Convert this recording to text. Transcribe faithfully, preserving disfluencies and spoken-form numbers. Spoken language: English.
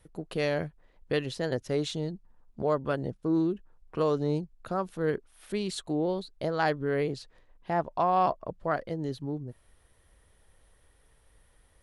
medical care, better sanitation, more abundant food, clothing, comfort, free schools, and libraries have all a part in this movement.